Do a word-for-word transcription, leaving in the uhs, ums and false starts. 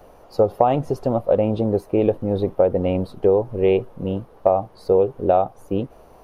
Solfaing system of arranging the scale of music by the names do, re, mi, fa, sol, la, si.